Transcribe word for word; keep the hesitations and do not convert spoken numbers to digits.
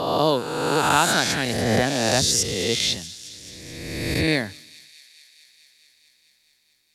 Oh, I was not trying to defend that suspicion. Here.